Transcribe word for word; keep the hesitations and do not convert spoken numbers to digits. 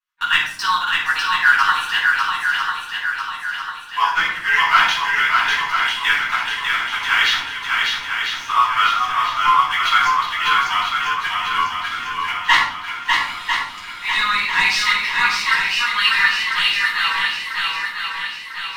I'm still I'm working on your constant. Well, thank you very much. Very much. Yeah, the invitation, invitation, invitation. I think that's much I know I should I should later later though.